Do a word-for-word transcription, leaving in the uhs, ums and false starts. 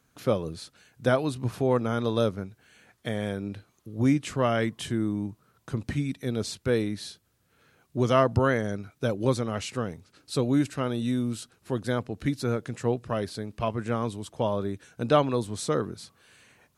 fellas. That was before nine eleven, and we tried to compete in a space with our brand that wasn't our strength. So we was trying to use, for example, Pizza Hut controlled pricing, Papa John's was quality, and Domino's was service.